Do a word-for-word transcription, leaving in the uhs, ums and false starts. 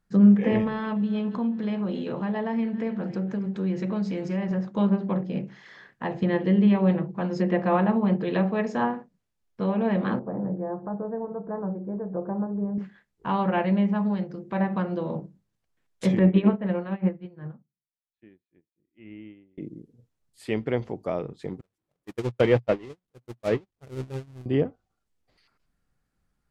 Es un Ok. tema bien complejo y ojalá la gente de pronto tu- tuviese conciencia de esas cosas porque al final del día, bueno, cuando se te acaba la juventud y la fuerza, todo lo demás, bueno, ya pasó a segundo plano, así que te toca más bien ahorrar en esa juventud para cuando estés Sí, viejo tener una vejez digna, ¿no? sí, sí, sí. Y siempre enfocado, siempre. ¿Y te gustaría salir de tu país algún día?